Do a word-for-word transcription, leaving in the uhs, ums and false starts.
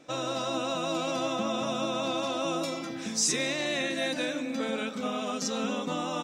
Sen edim bir kazıma